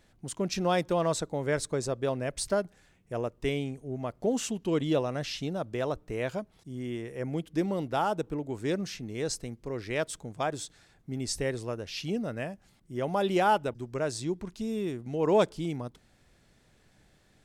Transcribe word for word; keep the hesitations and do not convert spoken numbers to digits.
Vamos continuar então a nossa conversa com a Isabel Nepstad. Ela tem uma consultoria lá na China, a Bela Terra, e é muito demandada pelo governo chinês, tem projetos com vários ministérios lá da China, né? E é uma aliada do Brasil porque morou aqui em Mato